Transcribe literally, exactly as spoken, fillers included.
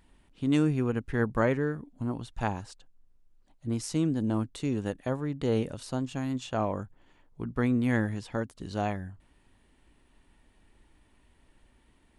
He knew he would appear brighter when it was past, and he seemed to know, too, that every day of sunshine and shower would bring nearer his heart's desire.